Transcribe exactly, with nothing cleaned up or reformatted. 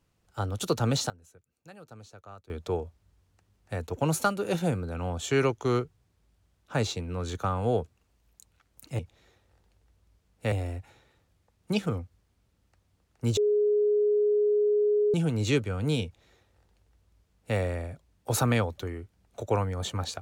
あのちょっと試したんです。何を試したかというと、えーと、このスタンド エフエム での収録配信の時間をえ、えー、にふんにじゅうにふんにじゅうびょうに、えー、収めようという試みをしました。